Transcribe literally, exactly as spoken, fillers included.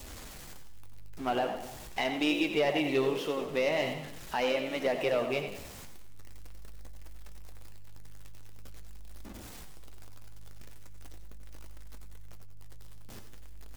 मतलब एमबीए की तैयारी जोर शोर पे है, आईएम में जाके रहोगे।